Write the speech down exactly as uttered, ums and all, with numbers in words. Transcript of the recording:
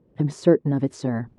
I'm certain of it, sir.